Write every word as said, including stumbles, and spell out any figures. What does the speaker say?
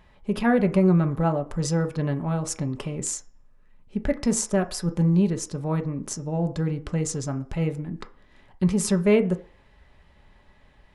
He carried a gingham umbrella preserved in an oilskin case. He picked his steps with the neatest avoidance of all dirty places on the pavement, and he surveyed the